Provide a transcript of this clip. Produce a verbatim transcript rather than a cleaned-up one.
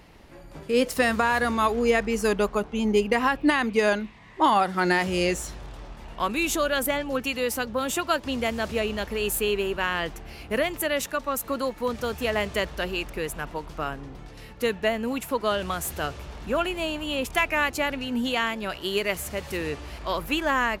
Hétfőn várom a új epizódokat mindig, de hát nem jön. Marha nehéz. A műsor az elmúlt időszakban sokak mindennapjainak részévé vált. Rendszeres kapaszkodópontot jelentett a hétköznapokban. Többen úgy fogalmaztak, Joli néni és Takács Ervin hiánya érezhető. A világ